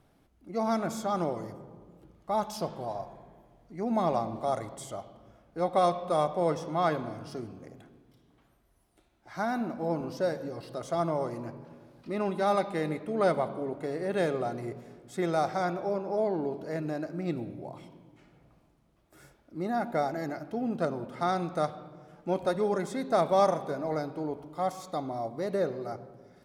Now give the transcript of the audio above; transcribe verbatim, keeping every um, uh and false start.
Johannes sanoi, katsokaa, Jumalan karitsa, joka ottaa pois maailman synnin. Hän on se, josta sanoin, minun jälkeeni tuleva kulkee edelläni, sillä hän on ollut ennen minua. Minäkään en tuntenut häntä, mutta juuri sitä varten olen tullut kastamaan vedellä,